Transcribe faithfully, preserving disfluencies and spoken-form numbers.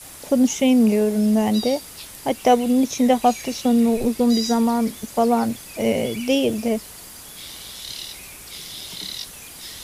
konuşayım diyorum ben de. Hatta bunun için de hafta sonu uzun bir zaman falan e, değil de